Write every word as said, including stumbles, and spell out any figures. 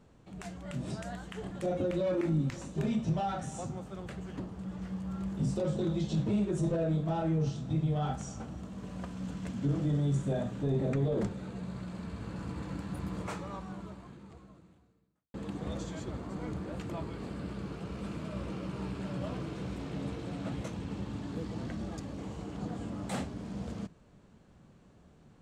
W kategorii Street Max i sto czterdzieści pięć decybeli Mariusz D B Max. Drugie miejsce w tej kategorii.